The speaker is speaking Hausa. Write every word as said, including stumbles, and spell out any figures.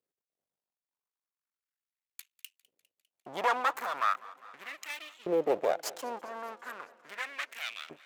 Gidan Makama gidan tarihi ne daga cikin birnin Kano. Gidan Makama